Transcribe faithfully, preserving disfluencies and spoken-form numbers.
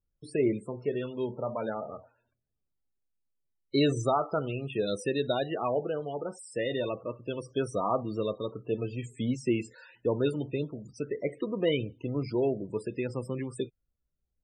não sei, eles estão querendo trabalhar exatamente a seriedade. A obra é uma obra séria, ela trata temas pesados, ela trata temas difíceis, e ao mesmo tempo, você tem, é que tudo bem que no jogo você tem a sensação de você